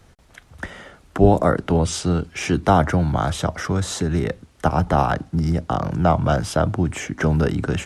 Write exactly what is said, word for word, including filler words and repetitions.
波尔多斯是大仲马小说系列达达尼昂浪漫三部曲中的一个